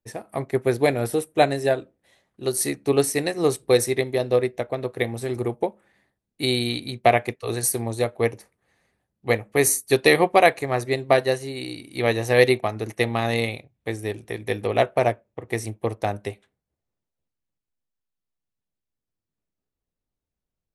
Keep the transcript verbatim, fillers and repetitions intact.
esa, aunque pues bueno, esos planes ya los, si tú los tienes, los puedes ir enviando ahorita cuando creemos el grupo y, y para que todos estemos de acuerdo. Bueno, pues yo te dejo para que más bien vayas y, y vayas averiguando el tema de, pues del, del, del dólar para, porque es importante.